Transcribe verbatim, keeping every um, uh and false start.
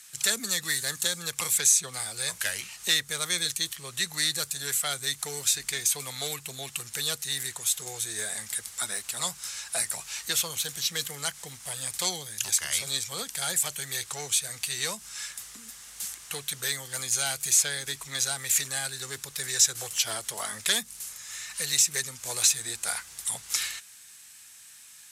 Il termine guida è un termine professionale, okay. E per avere il titolo di guida ti devi fare dei corsi che sono molto molto impegnativi, costosi e anche parecchio, no? Ecco, io sono semplicemente un accompagnatore di escursionismo okay. del C A I, ho fatto i miei corsi anch'io, tutti ben organizzati, seri, con esami finali dove potevi essere bocciato anche, e lì si vede un po' la serietà, no?